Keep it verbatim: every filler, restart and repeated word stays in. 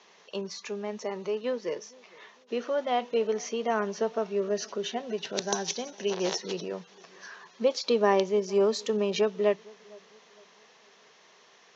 instruments and their uses. Before that, we will see the answer for viewer's question which was asked in previous video. Which device is used to measure blood